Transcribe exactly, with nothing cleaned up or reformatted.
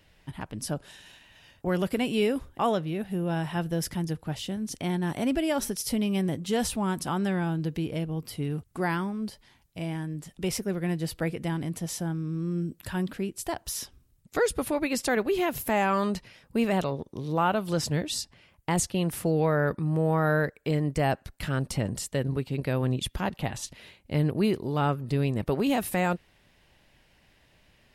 that happened. So we're looking at you, all of you who uh, have those kinds of questions, and uh, anybody else that's tuning in that just wants on their own to be able to ground. And basically, we're going to just break it down into some concrete steps. First, before we get started, we have found we've had a lot of listeners asking for more in-depth content than we can go in each podcast. And we love doing that. But we have found